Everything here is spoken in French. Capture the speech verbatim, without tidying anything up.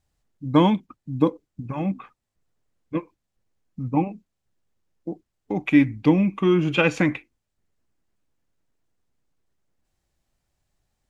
Donc, do- donc, donc, donc, o- ok, donc euh, je dirais cinq.